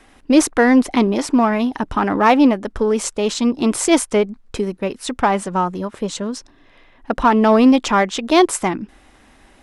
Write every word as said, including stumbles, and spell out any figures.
Miss Burns and Miss Maury, upon arriving at the police station, insisted, to the great surprise of all the officials, upon knowing the charge against them.